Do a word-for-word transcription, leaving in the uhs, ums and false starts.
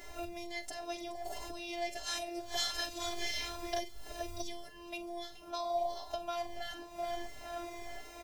ไม่แน่ใจว่าอยู่คุยอะไรกับไอ้หรือเปล่าแบบมองแล้วยืนไม่ง่วงโลประมาณนั้น